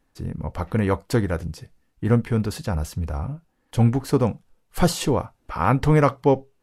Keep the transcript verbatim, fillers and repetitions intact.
뭐 박근혜 역적이라든지 이런 표현도 쓰지 않았습니다. 종북소동, 파쇼와 반통일학법